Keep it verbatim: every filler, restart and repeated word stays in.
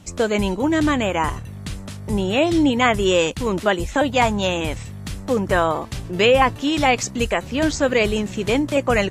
Esto de ninguna manera. Ni él ni nadie, puntualizó Yáñez. Punto. Ve aquí la explicación sobre el incidente con el